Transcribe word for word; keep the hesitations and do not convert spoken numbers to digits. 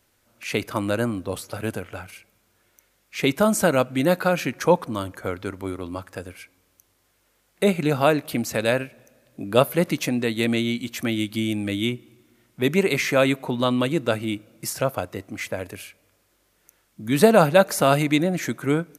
şeytanların dostlarıdırlar. Şeytansa Rabbine karşı çok nankördür buyurulmaktadır. Ehli hal kimseler, gaflet içinde yemeği, içmeyi, giyinmeyi ve bir eşyayı kullanmayı dahi israf addetmişlerdir. Güzel ahlak sahibinin şükrü,